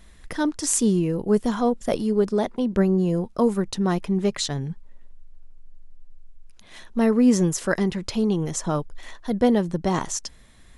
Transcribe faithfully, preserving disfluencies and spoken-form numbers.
Come to see you with the hope that you would let me bring you over to my conviction. My reasons for entertaining this hope had been of the best.